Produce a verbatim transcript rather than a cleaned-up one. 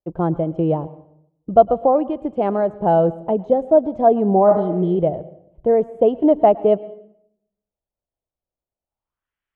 content to ya. But before we get to Tamara's post, I'd just love to tell you more about Native. They're a safe and effective